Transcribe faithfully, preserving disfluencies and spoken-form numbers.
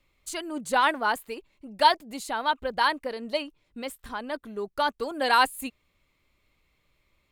ਨੂੰ ਜਾਣ ਵਾਸਤੇ ਗਲਤ ਦਿਸ਼ਾਵਾਂ ਪ੍ਰਦਾਨ ਕਰਨ ਲਈ ਮੈਂ ਸਥਾਨਕ ਲੋਕਾਂ ਤੋਂ ਨਾਰਾਜ਼ ਸੀ।